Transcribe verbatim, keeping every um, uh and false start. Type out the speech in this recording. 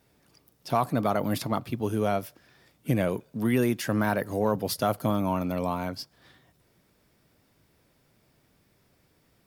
talking about it when we're talking about people who have, you know, really traumatic, horrible stuff going on in their lives.